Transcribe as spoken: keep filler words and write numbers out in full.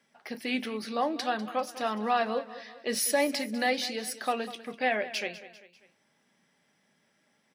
Cathedral's longtime crosstown rival is Saint Ignatius College Preparatory.